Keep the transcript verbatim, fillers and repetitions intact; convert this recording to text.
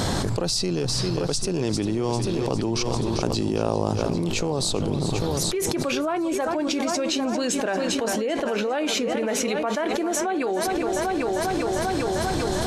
Просили, просили постельное белье, подушку, одеяло. Ничего особенного. Списки пожеланий закончились очень быстро. После этого желающие приносили подарки на свое усмотрение.